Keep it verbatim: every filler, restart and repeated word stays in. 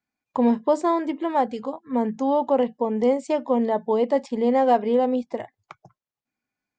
Como esposa de un diplomático, mantuvo correspondencia con la poeta chilena Gabriela Mistral.